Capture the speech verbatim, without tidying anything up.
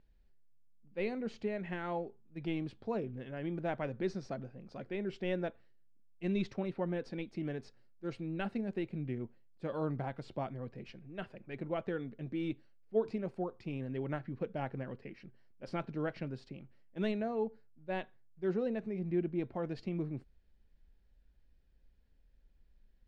they understand how the game's played. And I mean by that by the business side of things. Like, they understand that in these twenty-four minutes and eighteen minutes, there's nothing that they can do to earn back a spot in their rotation. Nothing. They could go out there and, and be fourteen of fourteen, and they would not be put back in that rotation. That's not the direction of this team. And they know that there's really nothing they can do to be a part of this team moving forward.